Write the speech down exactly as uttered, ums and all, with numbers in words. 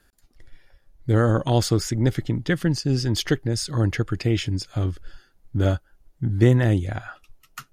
There are also significant differences in strictness or interpretations of the Vinaya.